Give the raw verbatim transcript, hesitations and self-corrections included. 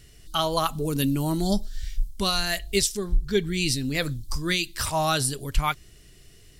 a lot more than normal, but it's for good reason. We have a great cause that we're talking